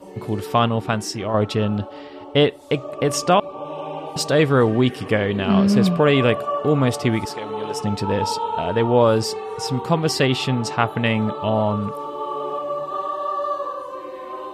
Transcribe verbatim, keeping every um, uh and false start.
called Final Fantasy Origin. It it, it started just over a week ago now, mm. so it's probably like almost two weeks ago when you're listening to this. Uh, there was some conversations happening on